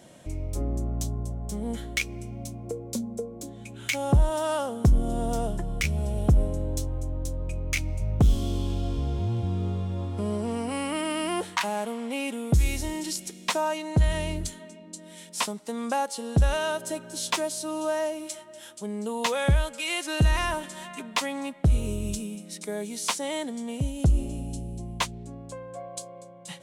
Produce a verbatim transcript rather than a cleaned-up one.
Oh, oh, oh. Mm-hmm. I don't need a reason just to call your name. Something about your love, take the stress away. When the world gets loud, you bring me peace. Girl, you're sending me